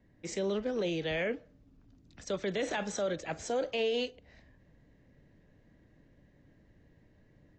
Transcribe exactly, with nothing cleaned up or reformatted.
You see a little bit later. So for this episode, it's episode eight.